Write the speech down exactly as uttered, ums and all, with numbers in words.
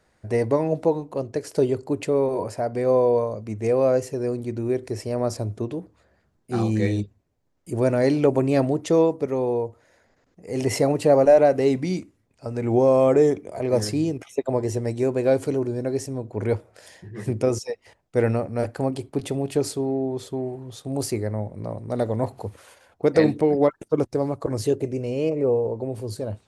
Te pongo un poco en contexto, yo escucho, o sea, veo videos a veces de un youtuber que se llama Santutu Ah, ok. y, y bueno, él lo ponía mucho, pero él decía mucho la palabra Davey, underwater, algo así, Mm, entonces como que se me quedó pegado y fue lo primero que se me ocurrió. Entonces, pero no, no es como que escucho mucho su, su, su música, no, no, no la conozco. Cuéntame un Él, poco cuáles son los temas más conocidos que tiene él o cómo funciona.